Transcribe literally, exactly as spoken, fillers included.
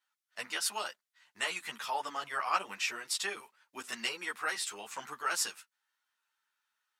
And guess what? Now you can call them on your auto insurance too, with the Name Your Price tool from Progressive.